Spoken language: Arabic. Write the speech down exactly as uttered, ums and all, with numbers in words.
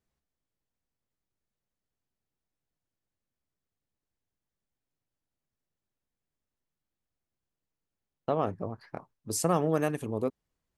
طبعا طبعا حق. بس انا عموما يعني في الموضوع